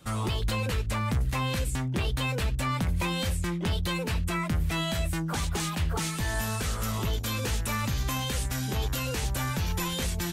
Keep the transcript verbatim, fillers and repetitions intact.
making a duck face, making a duck face, making a duck face, quack quack quack. Making a duck face, making a duck face,